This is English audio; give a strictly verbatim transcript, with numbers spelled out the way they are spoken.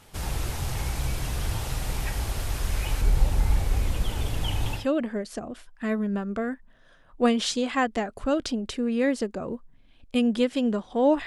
Killed herself, I remember, when she had that quilting two years ago, and giving the whole